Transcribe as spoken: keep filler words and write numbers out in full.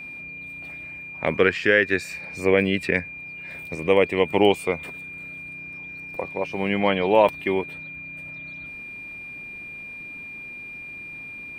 Обращайтесь, звоните, задавайте вопросы. По вашему вниманию лапки вот.